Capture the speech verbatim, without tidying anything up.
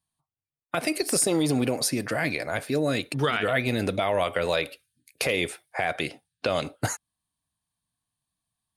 I think it's the same reason we don't see a dragon. I feel like right. the dragon and the Balrog are like cave, happy, done.